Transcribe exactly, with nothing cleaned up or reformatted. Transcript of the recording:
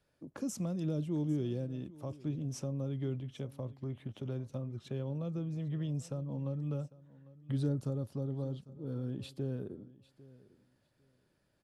Kısmen ilacı oluyor. Yani farklı insanları gördükçe, farklı kültürleri tanıdıkça, ya onlar da bizim gibi insan, onların da güzel tarafları var. Ee, işte